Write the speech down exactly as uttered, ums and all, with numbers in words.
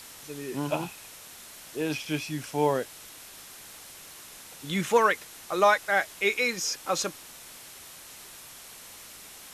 It, mm-hmm. uh, it's just euphoric. Euphoric. I like that. It is. I suppose.